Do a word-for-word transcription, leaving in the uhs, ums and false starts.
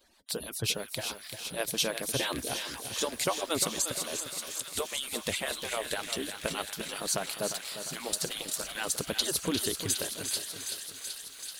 försöka, försöka förändra. Och de kraven som vi ställer, de är ju inte heller av den typen att vi har sagt att nu måste ni införa Vänsterpartiets politik istället.